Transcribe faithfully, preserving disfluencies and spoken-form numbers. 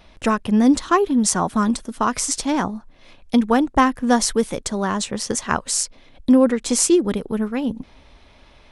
Draken then tied himself onto the fox's tail, and went back thus with it to Lazarus's house, in order to see what it would arrange.